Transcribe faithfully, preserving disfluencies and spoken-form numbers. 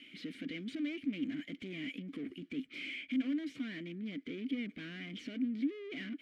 for dem, som ikke mener, at det er en god idé. Han understreger nemlig, at det ikke bare er sådan lige er